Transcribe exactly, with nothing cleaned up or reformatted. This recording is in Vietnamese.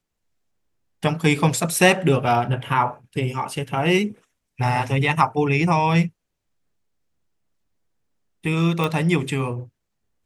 Trong khi không sắp xếp được à, lịch học thì họ sẽ thấy là thời gian học vô lý thôi. Chứ tôi thấy nhiều trường